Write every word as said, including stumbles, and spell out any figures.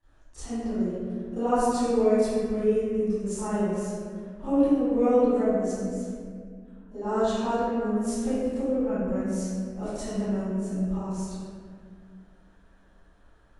Tenderly, the last two words were breathed into the silence, holding a world of reminiscence. A large heart of woman's faithful remembrance of tender moments in the past.